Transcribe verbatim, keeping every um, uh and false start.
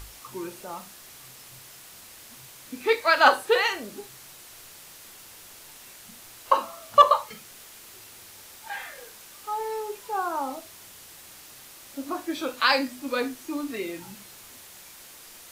größer. Wie kriegt man das hin? Alter! Das macht mir schon Angst beim Zusehen.